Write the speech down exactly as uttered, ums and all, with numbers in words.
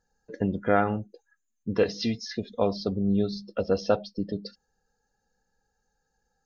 In the ground, the seeds have also been used as a substitute